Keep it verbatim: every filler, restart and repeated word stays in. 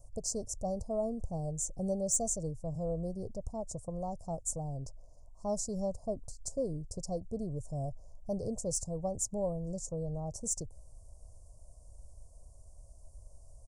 but she explained her own plans and the necessity for her immediate departure from Leichhardt's Land, how she had hoped, too, to take Biddy with her and interest her once more in literary and artistic